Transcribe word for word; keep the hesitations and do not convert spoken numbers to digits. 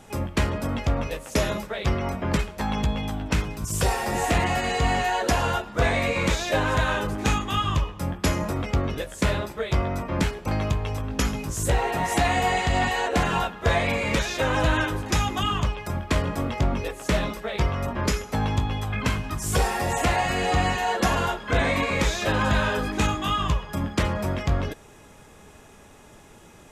Let's celebrate. Celebration. Come on. Let's celebrate. Celebration. Come on. Let's celebrate. Celebration. Come on.